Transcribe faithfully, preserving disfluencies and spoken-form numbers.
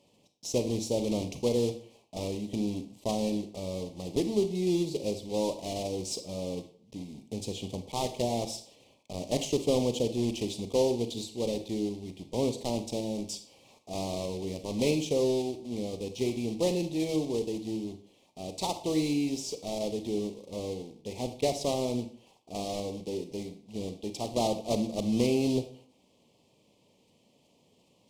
seventy-seven on Twitter. Uh, you can find uh, my written reviews as well as uh, the In Session Film podcast, uh, Extra Film, which I do, Chasing the Gold, which is what I do. We do bonus content. Uh, we have our main show, you know, that J D and Brendan do, where they do uh, top threes. Uh, they do. Uh, they have guests on. Um, they, they, you know, they talk about a, a main